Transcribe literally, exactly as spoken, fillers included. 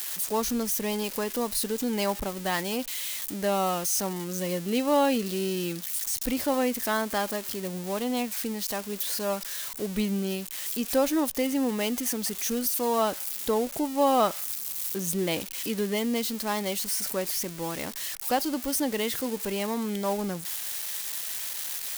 в лошо настроение, което абсолютно не е оправдание да съм заядлива или сприхава и така нататък и да говоря някакви неща, които са обидни. И точно в тези моменти съм се чувствала толкова зле. И до ден днешен това е нещо, с което се боря. Когато допусна грешка, го приемам много на